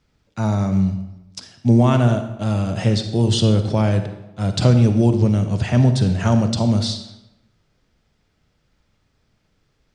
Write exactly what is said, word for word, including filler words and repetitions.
Um, Moana uh, has also acquired uh, Tony Award winner of Hamilton, Helma Thomas.